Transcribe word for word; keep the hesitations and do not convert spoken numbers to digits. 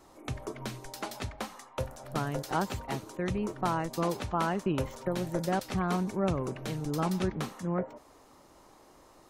Find us at thirty-five oh five East Elizabethtown Road in Lumberton North.